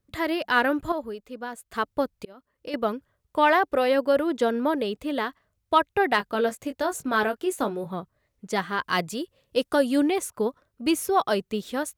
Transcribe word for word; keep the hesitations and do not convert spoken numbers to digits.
ଠାରେ ଆରମ୍ଭ ହୋଇଥିବା ସ୍ଥାପତ୍ୟ ଏବଂ କଳା ପ୍ରୟୋଗରୁ ଜନ୍ମ ନେଇଥିଲା ପଟ୍ଟଡାକଲସ୍ଥିତ ସ୍ମାରକୀ ସମୂହ, ଯାହା ଆଜି ଏକ ୟୁନେସ୍କୋ ବିଶ୍ୱ ଐତିହ୍ୟ